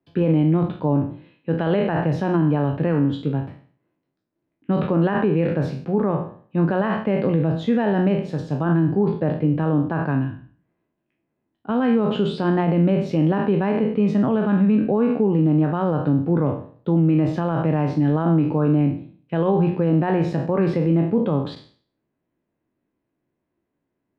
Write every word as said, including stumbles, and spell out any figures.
pieneen notkoon, jota lepät ja sananjalat reunustivat. Notkon läpi virtasi puro, jonka lähteet olivat syvällä metsässä vanhan Cuthbertin talon takana. Alajuoksussaan näiden metsien läpi väitettiin sen olevan hyvin oikullinen ja vallaton puro, tummine salaperäisine lammikoineen ja louhikkojen välissä porisevine putouksineen.